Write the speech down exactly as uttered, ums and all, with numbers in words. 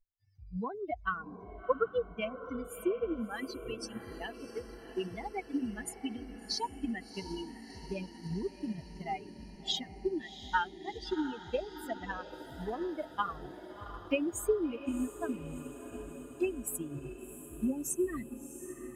වොන්ඩ ආම් ඔබගේ දැත්තන සියලු මාංශ පේශීන් ක්‍රියාකට එල්ලා වැටෙන මස් පිඩු ශක්තිමත් කරමින් දැත් මූර්තිමත් කරයි. ශක්තිමත් ආකර්ශනීය දැත් සඳහා වොන්ඩ ආම් ටෙන්සින් වෙතින් පමණයි. ටෙන්සින් more smart.